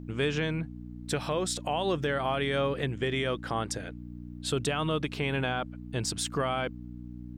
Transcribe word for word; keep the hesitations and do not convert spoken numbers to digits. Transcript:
Vision to host all of their audio and video content. So download the Canon app and subscribe